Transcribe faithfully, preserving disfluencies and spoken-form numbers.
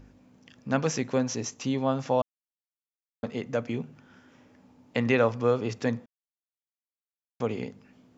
number sequence is T one four eight W and date of birth is twenty forty eight